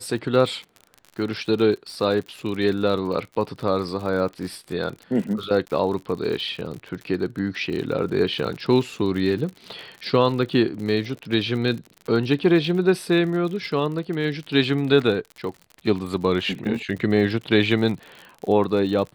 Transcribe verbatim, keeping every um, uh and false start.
seküler görüşlere sahip Suriyeliler var. Batı tarzı hayatı isteyen, hı hı. özellikle Avrupa'da yaşayan, Türkiye'de büyük şehirlerde yaşayan çoğu Suriyeli şu andaki mevcut rejimi, önceki rejimi de sevmiyordu. Şu andaki mevcut rejimde de çok yıldızı barışmıyor. Hı hı. Çünkü mevcut rejimin orada yaptığı